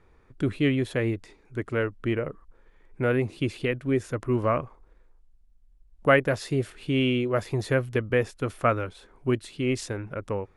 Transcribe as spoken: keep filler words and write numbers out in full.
To hear you say it, declared Peter, nodding his head with approval, quite as if he was himself the best of fathers, which he isn't at all.